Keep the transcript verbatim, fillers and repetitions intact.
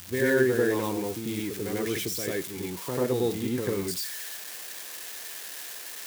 very, very nominal fee for the membership site for the incredible decodes.